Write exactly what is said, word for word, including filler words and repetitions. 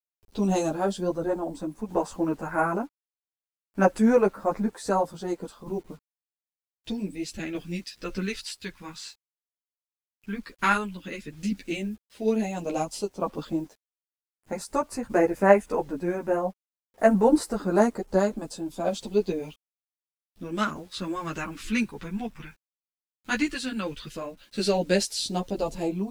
toen hij naar huis wilde rennen om zijn voetbalschoenen te halen. Natuurlijk had Luc zelfverzekerd geroepen. Toen wist hij nog niet dat de lift stuk was. Luc ademt nog even diep in, voor hij aan de laatste trap begint. Hij stort zich bij de vijfde op de deurbel en bonst tegelijkertijd met zijn vuist op de deur. Normaal zou mama daarom flink op hem mopperen. Maar dit is een noodgeval. Ze zal best snappen dat hij Lou